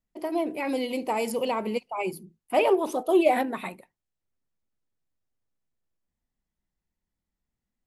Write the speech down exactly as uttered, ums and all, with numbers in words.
تمام، اعمل اللي انت عايزه، العب اللي انت عايزه. فهي الوسطيه اهم حاجه.